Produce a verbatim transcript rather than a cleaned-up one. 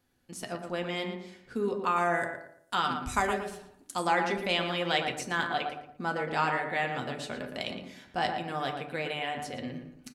of women who are um, part of a larger family. Like, it's not like mother, daughter, grandmother sort of thing, but, you know, like a great aunt and